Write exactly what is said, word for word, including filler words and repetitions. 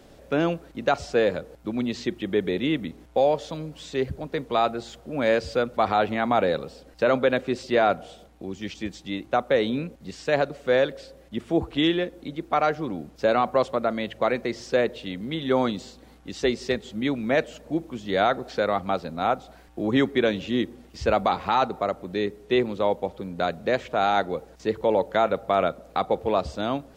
e da Serra, do município de Beberibe, possam ser contempladas com essa barragem amarelas. Serão beneficiados os distritos de Itapeim, de Serra do Félix, de Forquilha e de Parajuru. Serão aproximadamente quarenta e sete milhões e seiscentos mil metros cúbicos de água que serão armazenados. O rio Pirangi, que será barrado para poder termos a oportunidade desta água ser colocada para a população.